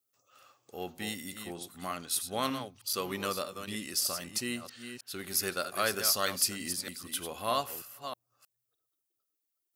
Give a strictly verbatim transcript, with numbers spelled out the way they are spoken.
or b equals minus one. So we know that b is sine t, so we can say that either sine t is equal to a half,